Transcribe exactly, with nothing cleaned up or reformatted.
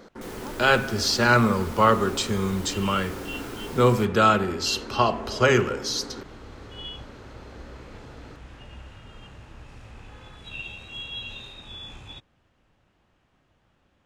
Add the Samuel Barber tune to my Novedades pop playlist.